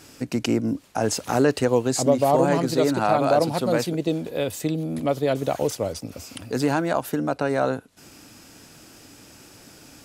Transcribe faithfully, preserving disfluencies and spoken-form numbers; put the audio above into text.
gegeben als alle Terroristen, die ich vorher gesehen habe. Warum also hat man Beispiel, Sie mit dem äh, Filmmaterial wieder ausreißen lassen? Sie haben ja auch Filmmaterial